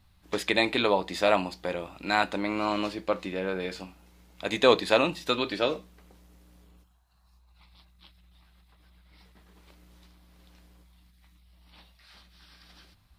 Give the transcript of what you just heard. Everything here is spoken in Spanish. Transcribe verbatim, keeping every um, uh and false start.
pues querían que lo bautizáramos, pero nada, también no, no soy partidario de eso. ¿A ti te bautizaron? ¿Si estás bautizado?